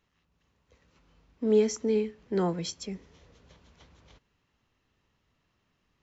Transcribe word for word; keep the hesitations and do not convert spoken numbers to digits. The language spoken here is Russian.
местные новости